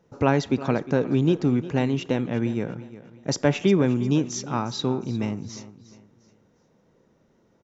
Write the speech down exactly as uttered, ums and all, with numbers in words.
supplies we collected, we need to replenish them every year, especially when needs are so immense.